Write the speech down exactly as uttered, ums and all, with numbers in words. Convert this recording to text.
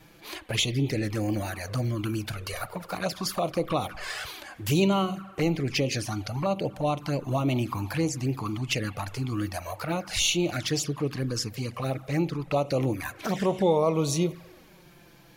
președintele de onoare, domnul Dumitru Diacov, care a spus foarte clar: vina pentru ceea ce s-a întâmplat o poartă oamenii concreți din conducerea Partidului Democrat și acest lucru trebuie să fie clar pentru toată lumea. Apropo, aluziv